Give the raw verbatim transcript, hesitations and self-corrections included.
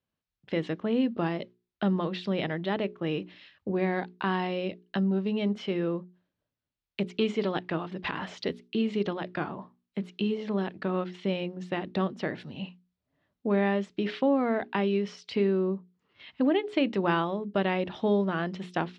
physically, but emotionally, energetically, where I am moving into, it's easy to let go of the past. It's easy to let go. It's easy to let go of things that don't serve me. Whereas before I used to, I wouldn't say dwell, but I'd hold on to stuff